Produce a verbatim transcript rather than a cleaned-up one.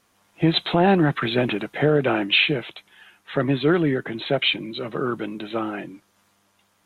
His plan represented a paradigm shift from his earlier conceptions of urban design.